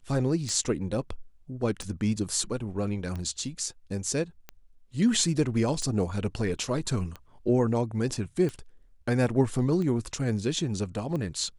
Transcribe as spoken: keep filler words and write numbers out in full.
Finally, he straightened up, wiped the beads of sweat running down his cheeks, and said, "You see that we also know how to play a tritone, or an augmented fifth, and that we're familiar with transitions of dominance.